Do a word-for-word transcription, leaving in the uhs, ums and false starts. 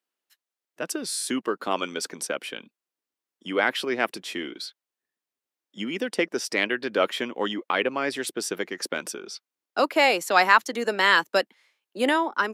That's a super common misconception. You actually have to choose. You either take the standard deduction or you itemize your specific expenses. Okay, so I have to do the math, but, you know, I'm